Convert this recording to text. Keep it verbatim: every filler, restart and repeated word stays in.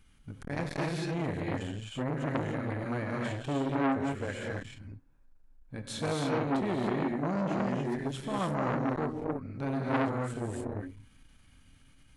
The passage years brings with my external perception that seventy-two, one life is far more important than it was before.